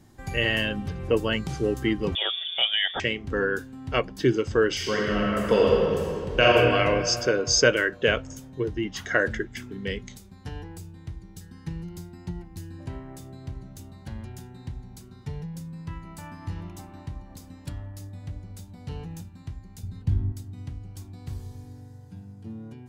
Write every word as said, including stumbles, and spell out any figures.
and the length will be the chamber up to the first ring on the bowl. That'll allow us to set our depth with each cartridge we make.